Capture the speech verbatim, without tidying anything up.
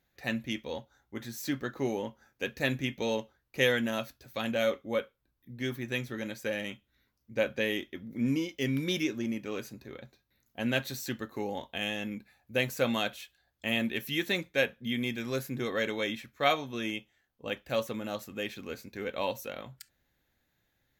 ten people, which is super cool that ten people care enough to find out what goofy things we're going to say that they need, immediately need to listen to it. And that's just super cool. And thanks so much. And if you think that you need to listen to it right away, you should probably like tell someone else that they should listen to it also.